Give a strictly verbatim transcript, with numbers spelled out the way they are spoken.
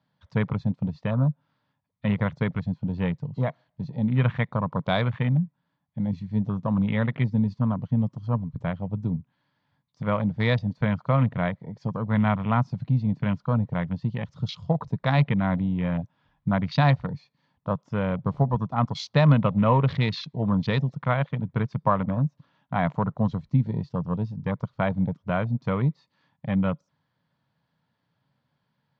twee procent van de stemmen en je krijgt twee procent van de zetels. Ja. Dus, en iedere gek kan een partij beginnen. En als je vindt dat het allemaal niet eerlijk is, dan is het dan, nou, begin dat toch zelf een partij, ga wat doen. Terwijl in de V S en het Verenigd Koninkrijk, ik zat ook weer naar de laatste verkiezingen in het Verenigd Koninkrijk, dan zit je echt geschokt te kijken naar die, uh, naar die cijfers. Dat uh, bijvoorbeeld het aantal stemmen dat nodig is om een zetel te krijgen in het Britse parlement. Nou ja, voor de conservatieven is dat, wat is het, dertig, vijfendertigduizend, zoiets. En dat